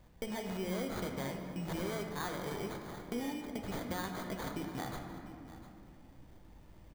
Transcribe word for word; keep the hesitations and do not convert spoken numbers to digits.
It has zero sugar, zero calories, and it starts as sweetness.